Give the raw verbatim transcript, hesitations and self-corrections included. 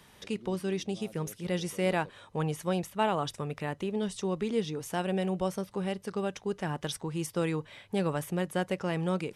pozorišnih i filmskih režisera. On je svojim stvaralaštvom i kreativnošću obilježio savremenu bosansko-hercegovačku teatarsku historiju. Njegova smrt zatekla je mnoge